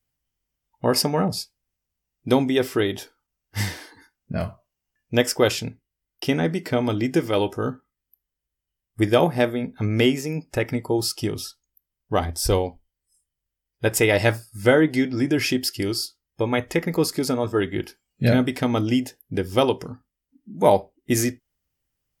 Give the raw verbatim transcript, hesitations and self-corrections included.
or somewhere else. Don't be afraid. No. Next question. Can I become a lead developer without having amazing technical skills? Right, so let's say I have very good leadership skills, but my technical skills are not very good. Yeah. Can I become a lead developer? Well, is it